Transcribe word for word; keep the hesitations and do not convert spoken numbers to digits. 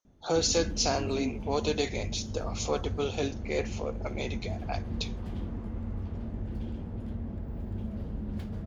Herseth-Sandlin voted against the Affordable Health Care for America Act.